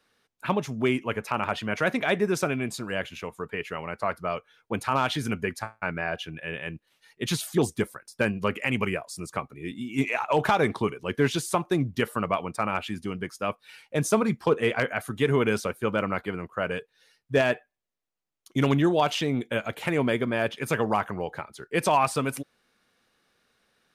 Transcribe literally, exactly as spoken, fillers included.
how much weight like a Tanahashi match. I think I did this on an instant reaction show for a Patreon when I talked about when Tanahashi's in a big time match and and, and it just feels different than like anybody else in this company, Okada included. Like there's just something different about when Tanahashi is doing big stuff. And somebody put a, I, I forget who it is, so I feel bad I'm not giving them credit, that, you know, when you're watching a, a Kenny Omega match, it's like a rock and roll concert. It's awesome. It's